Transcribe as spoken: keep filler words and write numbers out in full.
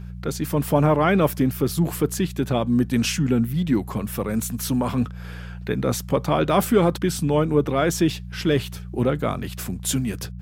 dass sie von vornherein auf den Versuch verzichtet haben, mit den Schülern Videokonferenzen zu machen. Denn das Portal dafür hat bis neun Uhr dreißig schlecht oder gar nicht funktioniert.